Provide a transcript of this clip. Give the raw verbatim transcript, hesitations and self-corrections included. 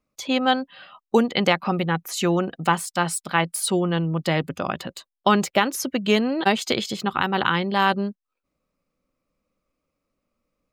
Themen und in der Kombination, was das Drei-Zonen-Modell bedeutet. Und ganz zu Beginn möchte ich dich noch einmal einladen,